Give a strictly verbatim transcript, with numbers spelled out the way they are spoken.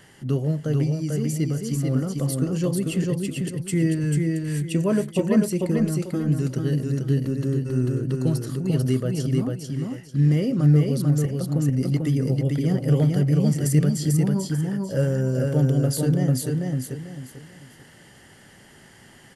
de rentabiliser ces bâtiments-là, parce qu'aujourd'hui, tu, tu, tu, tu, tu vois, le problème, c'est qu'on est en train de, de, de, de, de, de construire des bâtiments, mais malheureusement, c'est pas comme les pays européens, ils rentabilisent ces bâtiments euh, pendant la semaine.